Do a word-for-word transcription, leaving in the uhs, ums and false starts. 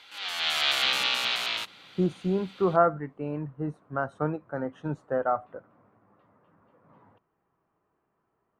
He seems to have retained his Masonic connections thereafter.